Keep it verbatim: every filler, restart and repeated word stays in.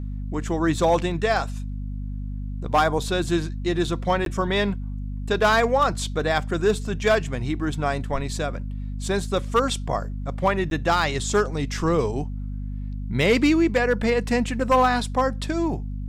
which will result in death. The Bible says it is appointed for men to die once, but after this the judgment, Hebrews nine twenty-seven. Since the first part, appointed to die, is certainly true, maybe we better pay attention to the last part too.